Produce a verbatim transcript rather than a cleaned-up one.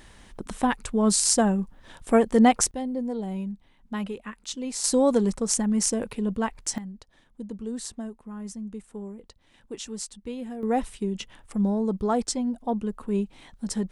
But the fact was so, for at the next bend in the lane, Maggie actually saw the little semicircular black tent with the blue smoke rising before it, which was to be her refuge from all the blighting obloquy that had